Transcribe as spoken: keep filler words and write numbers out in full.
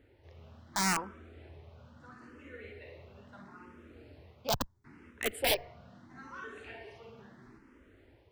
Um, so it's a theory that it's a mind. Yeah. It's like. And a lot of it, I just wonder,